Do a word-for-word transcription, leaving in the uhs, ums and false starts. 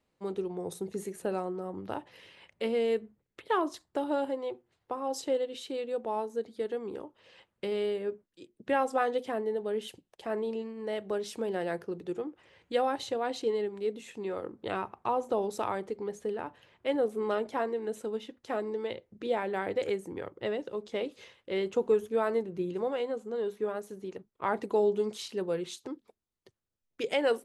durumu olsun fiziksel anlamda. Ee, Birazcık daha hani bazı şeyler işe yarıyor, bazıları yaramıyor. Ee, Biraz bence kendine barış, kendinle barışmayla alakalı bir durum. Yavaş yavaş yenerim diye düşünüyorum. Ya az da olsa artık mesela en azından kendimle savaşıp kendimi bir yerlerde ezmiyorum. Evet, okey. Ee, çok özgüvenli de değilim ama en azından özgüvensiz değilim. Artık olduğum kişiyle barıştım. Bir en az